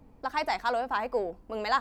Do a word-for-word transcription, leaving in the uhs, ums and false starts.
แล้วใครจ่ายค่ารถไฟฟ้าให้กูมึงไหมล่ะ